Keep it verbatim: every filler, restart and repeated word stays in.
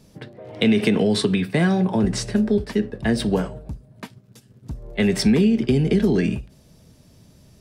and it can also be found on its temple tip as well. And it's made in Italy.